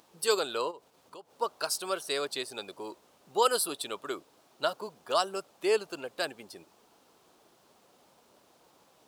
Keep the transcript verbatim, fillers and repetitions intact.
ఉద్యోగంలో గొప్ప కస్టమర్ సేవ చేసినందుకు బోనస్ వచ్చినప్పుడు నాకు గాల్లో తేలుతున్నట్టు అనిపించింది.